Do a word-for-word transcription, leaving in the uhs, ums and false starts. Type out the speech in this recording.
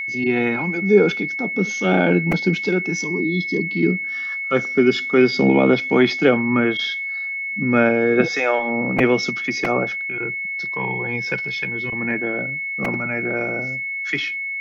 E é, oh meu Deus, o que é que está a passar? Nós temos de ter atenção a isto e aquilo. Claro que depois as coisas são levadas para o extremo, mas, mas assim, a um nível superficial, acho que tocou em certas cenas de uma maneira, de uma maneira fixe.